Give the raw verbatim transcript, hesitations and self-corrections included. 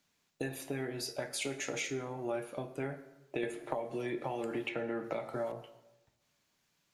If there is extraterrestrial life out there, they've probably already turned our back around.